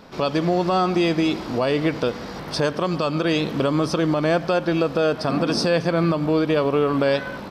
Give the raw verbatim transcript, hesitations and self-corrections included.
പതിമൂന്നാം തീയതി വൈകിട്ട് ക്ഷേത്രം തന്ത്രി ബ്രഹ്മശ്രീ മനയത്താറ്റില്ലത്ത് ചന്ദ്രശേഖരൻ നമ്പൂതിരി അവറുകളുടെ